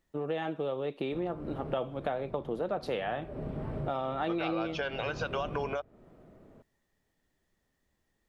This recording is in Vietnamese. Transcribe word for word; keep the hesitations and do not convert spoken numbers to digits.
Real vừa mới ký với hợp, hợp đồng với cả cái cầu thủ rất là trẻ ấy. Ờ, anh anh là trên Alexander Arnold nữa.